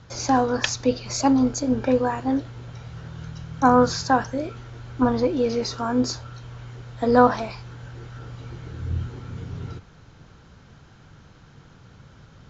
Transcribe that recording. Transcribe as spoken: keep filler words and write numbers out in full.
So I will speak a sentence in Big Latin. I'll start with one of the easiest ones. Alohe.